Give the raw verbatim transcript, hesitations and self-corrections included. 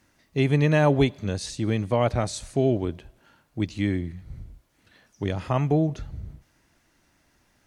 Even in our weakness, you invite us forward with you. We are humbled